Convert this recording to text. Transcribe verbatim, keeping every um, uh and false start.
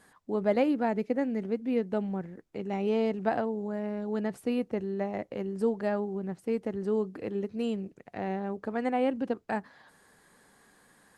وبلاقي بعد كده ان البيت بيتدمر، العيال بقى و... ونفسية ال... الزوجة ونفسية الزوج الاتنين، آه وكمان العيال بتبقى